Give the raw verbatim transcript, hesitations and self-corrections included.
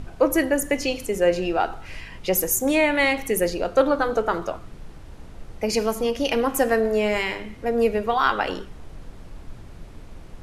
Pocit bezpečí chci zažívat, že se smějeme, chci zažívat tohle, tamto, tamto. Takže vlastně jaký emoce ve mně, ve mně vyvolávají.